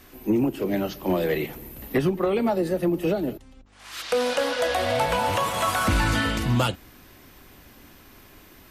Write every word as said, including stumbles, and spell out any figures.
Ni mucho menos como debería. Es un problema desde hace muchos años. Mac.